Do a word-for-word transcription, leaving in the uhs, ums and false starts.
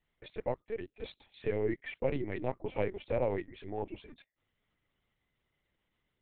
bakteritest, see on üks parimaid nakkushaiguste ärahoidmise mooduseid.